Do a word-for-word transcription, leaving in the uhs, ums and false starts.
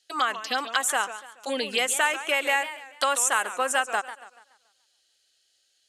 माध्यम आसा, पूण येसाय केल्यार तो सारको जाता.